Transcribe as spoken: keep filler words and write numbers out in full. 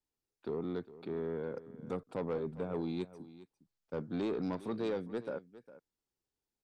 تقول لك آه، ده الطبع ده هويتي. طب ليه المفروض هي في بيتها